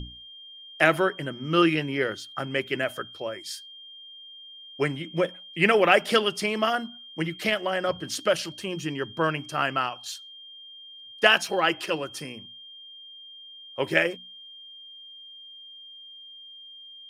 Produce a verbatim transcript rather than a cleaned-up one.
Ever in a million years on making effort plays. When you when you know what I kill a team on? When you can't line up in special teams and you're burning timeouts. That's where I kill a team. Okay?